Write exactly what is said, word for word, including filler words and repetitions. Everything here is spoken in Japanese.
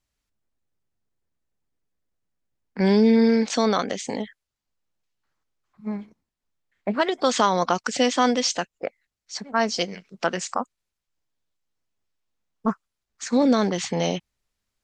うーん、そうなんですね。うん。え、ハルトさんは学生さんでしたっけ？社会人の方ですか？あ、そうなんですね。